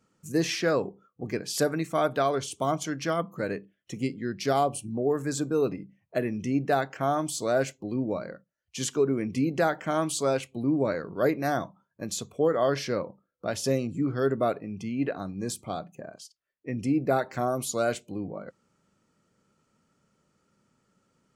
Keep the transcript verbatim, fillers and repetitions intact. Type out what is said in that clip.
This show will get a seventy-five dollars sponsored job credit to get your jobs more visibility at Indeed.com slash Blue Wire. Just go to Indeed.com slash Blue Wire right now and support our show by saying you heard about Indeed on this podcast. Indeed.com slash Blue Wire.